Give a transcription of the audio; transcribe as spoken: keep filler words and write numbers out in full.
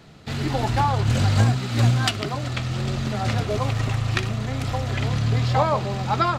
Puis mon cœur, j'étais à terre de l'autre, j'étais à terre de l'autre, j'ai mis mes choses, les chars. Avant!